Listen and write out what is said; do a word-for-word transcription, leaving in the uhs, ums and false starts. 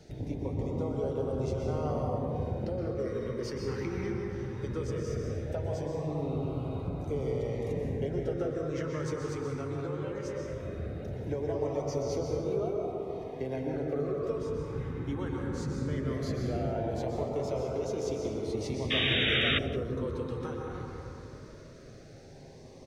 tipo escritorio, aire acondicionado, todo lo que, lo que se imagine. Entonces estamos en un, eh, en un total de un millón novecientos cincuenta mil dólares. Logramos la exención del I V A en algunos productos y bueno, menos la, los aportes a A B S sí que los hicimos también dentro del costo total.